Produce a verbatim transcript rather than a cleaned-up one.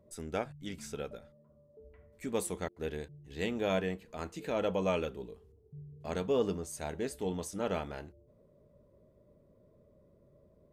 sırasında ilk sırada. Küba sokakları rengarenk antika arabalarla dolu. Araba alımı serbest olmasına rağmen